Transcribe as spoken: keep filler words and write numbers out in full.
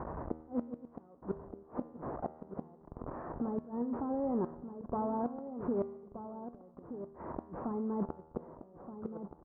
My grandfather and I, my father and here, father here, find my, find my.